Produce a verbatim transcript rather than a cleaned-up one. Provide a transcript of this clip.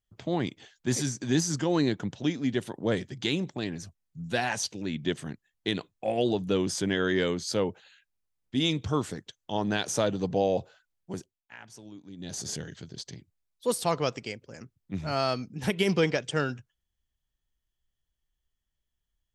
point. This is this is going a completely different way. The game plan is vastly different in all of those scenarios. So being perfect on that side of the ball was absolutely necessary for this team. So let's talk about the game plan. Mm-hmm. Um, that game plan got turned